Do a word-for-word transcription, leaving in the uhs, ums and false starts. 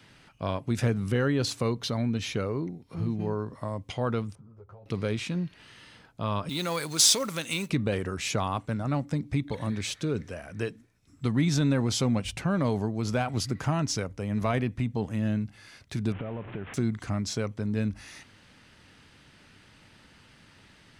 Uh, we've had various folks on the show who mm-hmm. were uh, part of the cultivation. Uh, you know, it was sort of an incubator shop, and I don't think people understood that, that the reason there was so much turnover was that was the concept. They invited people in to develop their food concept, and then